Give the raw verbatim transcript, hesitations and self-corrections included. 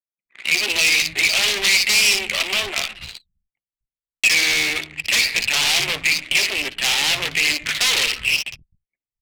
even the, the unredeemed among us, to take the time or be given the time or be encouraged